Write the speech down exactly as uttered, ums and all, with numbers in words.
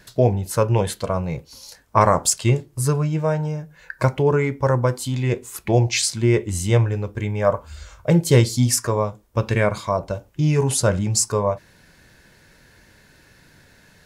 вспомнить с одной стороны арабские завоевания, которые поработили в том числе земли, например, Антиохийского патриархата и Иерусалимского.